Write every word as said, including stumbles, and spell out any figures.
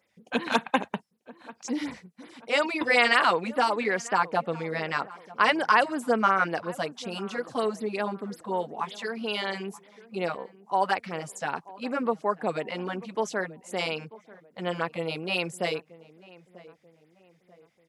And we ran out. We thought we were stocked up and we ran out. I'm, I was the mom that was like, change your clothes when you get home from school, wash your hands, you know, all that kind of stuff, even before COVID. And when people started saying, and I'm not going to name names, say,